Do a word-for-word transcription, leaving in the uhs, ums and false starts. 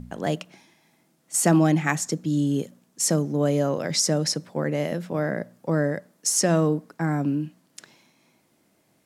like someone has to be so loyal or so supportive or or so um,